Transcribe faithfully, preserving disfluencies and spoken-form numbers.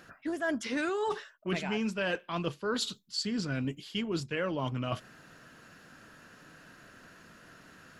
He was on two? Oh Which means that on the first season, he was there long enough